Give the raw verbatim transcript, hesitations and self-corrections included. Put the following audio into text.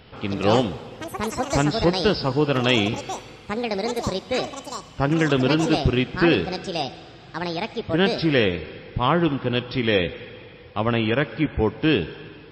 இருக்கின்றோம். தன் சொந்த சகோதரனை தங்களிடமிருந்து பிரித்து தங்களிடமிருந்து பிரித்து அவனை இறக்கி கிணற்றிலே பாழும் கிணற்றிலே அவனை இறக்கி போட்டு